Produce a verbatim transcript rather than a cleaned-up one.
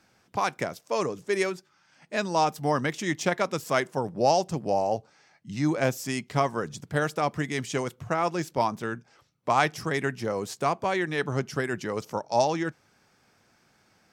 podcasts, photos, videos, and lots more. Make sure you check out the site for wall-to-wall U S C coverage. The Peristyle Pregame Show is proudly sponsored by Trader Joe's. Stop by your neighborhood Trader Joe's for all your